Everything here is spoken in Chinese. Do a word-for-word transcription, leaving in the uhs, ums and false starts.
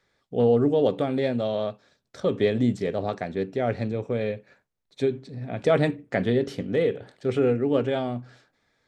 我如果我锻炼的特别力竭的话，感觉第二天就会就啊，第二天感觉也挺累的。就是如果这样